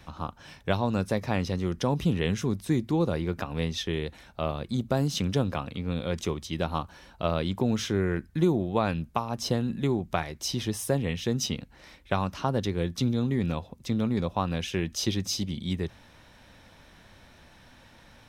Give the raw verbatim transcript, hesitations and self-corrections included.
哈。然后呢，再看一下就是招聘人数最多的一个岗位是呃一般行政岗，一个呃九级的哈，呃一共是六万八千六百七十三人申请，然后它的这个竞争率呢，竞争率的话呢是七十七比一的。